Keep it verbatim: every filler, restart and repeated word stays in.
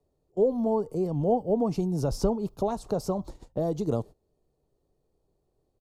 homo, homo, homogeneização e classificação é, de grãos.